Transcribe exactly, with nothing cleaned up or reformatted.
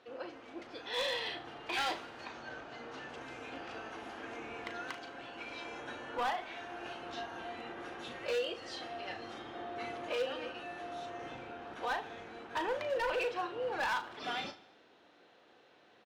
Oh. What? H? Yeah. A. What? I don't even know what you're talking about. Nine.